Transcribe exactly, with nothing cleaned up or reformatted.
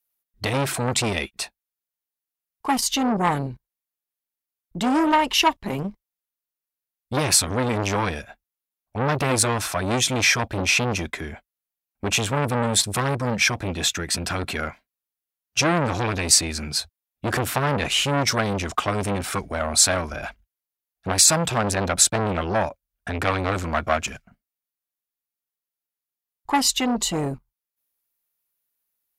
Day forty-eight. Question one. Do you like shopping? Yes, I really enjoy it. On my days off, I usually shop in Shinjuku, which is one of the most vibrant shopping districts in Tokyo. During the holiday seasons, you can find a huge range of clothing and footwear on sale there, and I sometimes end up spending a lot and going over my budget. Question two.